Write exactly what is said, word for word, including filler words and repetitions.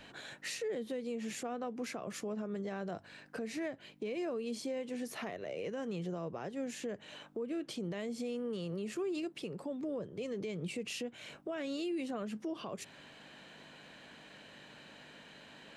是最近是刷到不少说他们家的，可是也有一些就是踩雷的，你知道吧？就是我就挺担心你，你说一个品控不稳定的店，你去吃，万一遇上的是不好吃。